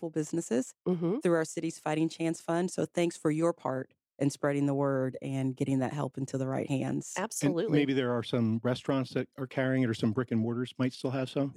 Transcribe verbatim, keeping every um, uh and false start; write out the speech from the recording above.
multiple businesses mm-hmm. through our city's Fighting Chance Fund. So thanks for your part in spreading the word and getting that help into the right hands. Absolutely. And maybe there are some restaurants that are carrying it, or some brick and mortars might still have some?